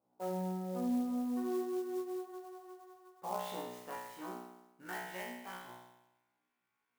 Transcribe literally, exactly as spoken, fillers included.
Prochaine station, Magenta.